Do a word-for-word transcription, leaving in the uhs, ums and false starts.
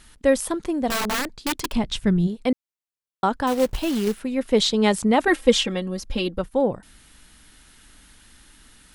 There's something that I want you to catch for me, and luck I will pay you for your fishing as never fisherman was paid before.